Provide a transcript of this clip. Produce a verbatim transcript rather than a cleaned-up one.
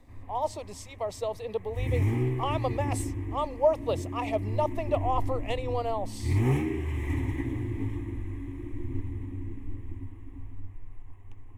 also deceive ourselves into believing, I'm a mess, I'm worthless, I have nothing to offer anyone else.